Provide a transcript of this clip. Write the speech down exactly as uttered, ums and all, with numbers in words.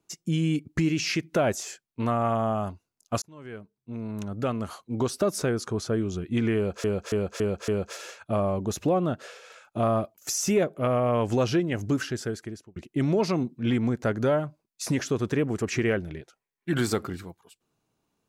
и пересчитать на основе данных Госстат Советского Союза или э, э, э, э, э, Госплана э, все э, вложения в бывшие Советские Республики. И можем ли мы тогда с них что-то требовать? Вообще реально ли это? Или закрыть вопрос.